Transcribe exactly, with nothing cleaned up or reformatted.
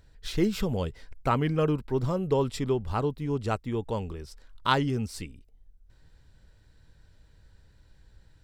সেই সময় তামিলনাড়ুর প্রধান দল ছিল ভারতীয় জাতীয় কংগ্রেস, আই এন সি।